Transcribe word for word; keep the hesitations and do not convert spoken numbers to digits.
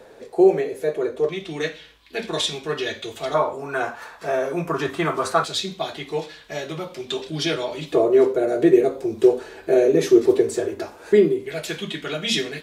come effettua le torniture. Nel prossimo progetto farò un, eh, un progettino abbastanza simpatico eh, dove appunto userò il Tonio per vedere appunto eh, le sue potenzialità. Quindi grazie a tutti per la visione.